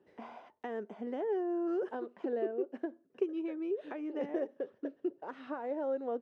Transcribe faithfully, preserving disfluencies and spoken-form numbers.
Um, hello. Um, hello. Can you hear me? Are you there? Hi, Helen. Welcome.